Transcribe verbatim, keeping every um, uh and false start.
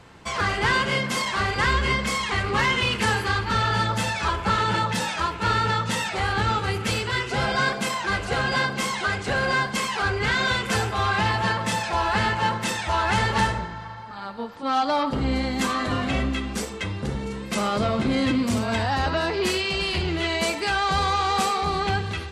I love him, I love him, and where he goes I'll follow, I'll follow, I'll follow. He'll always be my true love, my true love, my true love. From now until forever, forever, forever. I will follow him, follow him wherever he